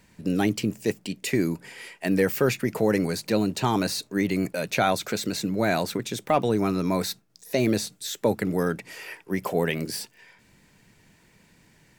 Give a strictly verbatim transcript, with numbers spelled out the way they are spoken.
in nineteen fifty-two, and their first recording was Dylan Thomas reading A Child's Christmas in Wales, which is probably one of the most famous spoken word recordings.